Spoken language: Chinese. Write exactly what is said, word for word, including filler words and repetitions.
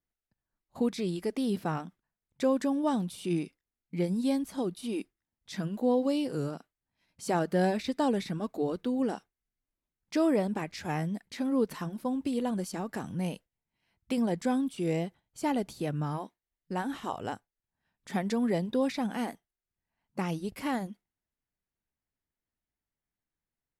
忽至一个地方，舟中望去，人烟凑聚，城郭巍峨，晓得是到了什么国都了。舟人把船撑入藏风避浪的小港内，定了桩橛，下了铁锚，拦好了。船中人多上岸，打一看，